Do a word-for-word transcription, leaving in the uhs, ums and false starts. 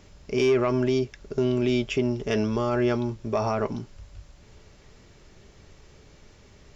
A. Ramlee, Ng Li Chin, and Mariam Baharom.